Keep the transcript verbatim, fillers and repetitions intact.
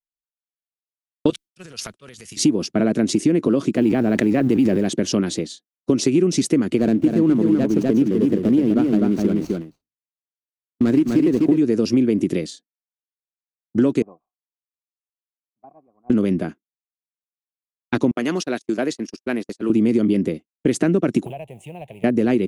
Otro de los factores decisivos para la transición ecológica ligada a la calidad de vida de las personas es conseguir un sistema que garantice una movilidad sostenible de cercanía y baja emisiones. Madrid, siete de julio de dos mil veintitrés. Bloque noventa. Acompañamos a las ciudades en sus planes de salud y medio ambiente, prestando particular atención a la calidad del aire